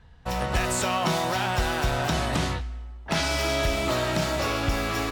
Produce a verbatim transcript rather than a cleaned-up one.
And that's all right.